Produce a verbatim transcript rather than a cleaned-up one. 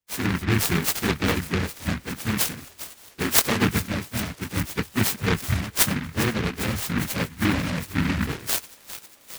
So this is to avoid the competition. It started to get back against the physical attacks and verbal aggression of U N L P members.